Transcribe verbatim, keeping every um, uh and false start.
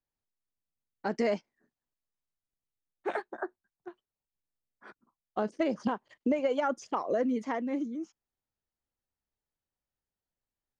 啊，对。哦，对哈，那个要巧了你才能赢